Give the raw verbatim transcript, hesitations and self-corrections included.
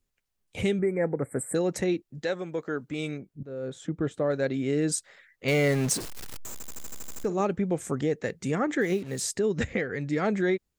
him being able to facilitate, Devin Booker being the superstar that he is, and a lot of people forget that DeAndre Ayton is still there, and DeAndre Ayton